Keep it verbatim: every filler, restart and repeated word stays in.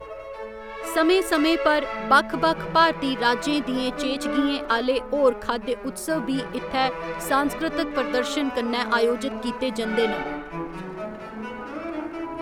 समें समें पर बक्ख बक्ख भारती राज्यें दियें चेचगियें आह्‌ले होर खाद्य उत्सव बी इत्थै सांस्कृतक प्रदर्शन कन्नै आयोजत कीते जंदे न।